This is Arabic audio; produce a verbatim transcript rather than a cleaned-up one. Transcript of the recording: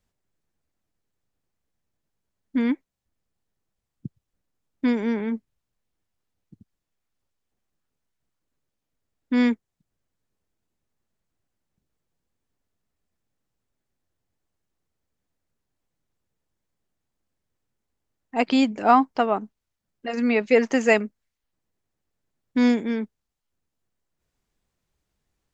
مم. مم. مم. مم. اكيد اه طبعا. لازم يبقى في التزام. مم. مم.